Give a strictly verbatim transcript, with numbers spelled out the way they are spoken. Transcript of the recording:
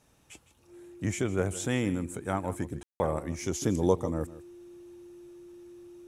You should have seen, and I don't know if you could tell, you should have seen the look on their